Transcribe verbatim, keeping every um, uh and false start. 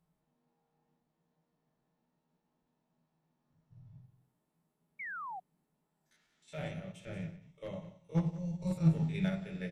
ใช่ครับใช่ก็ก็ก็สนุกดีนะเป็นอะไร